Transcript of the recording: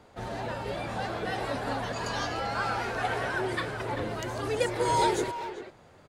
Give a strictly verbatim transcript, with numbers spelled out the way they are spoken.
Wie l'éponge.